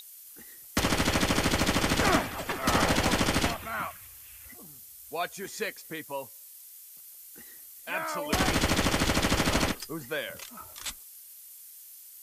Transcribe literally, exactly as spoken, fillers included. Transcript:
Watch your six, people. Absolutely. Who's there?